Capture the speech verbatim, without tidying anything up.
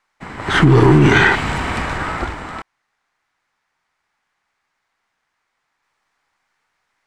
Slowly.